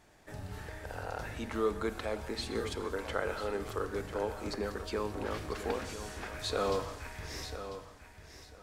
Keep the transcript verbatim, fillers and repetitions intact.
Uh, he drew a good tag this year, so we're going to try to hunt him for a good bull. He's never killed an elk before. So, so.